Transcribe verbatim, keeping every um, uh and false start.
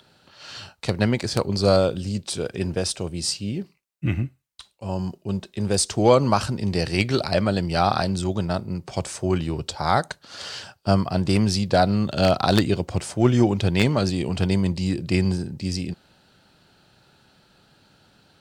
Capnamic ist ja unser Lead-Investor V C. Mhm. Um, und Investoren machen in der Regel einmal im Jahr einen sogenannten Portfoliotag, ähm, an dem sie dann äh, alle ihre Portfolio-Unternehmen, also die Unternehmen, in die, denen, die sie